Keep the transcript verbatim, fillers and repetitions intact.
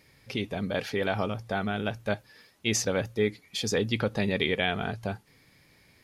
Két emberféle haladt el mellette, észrevették, és az egyik a tenyerére emelte.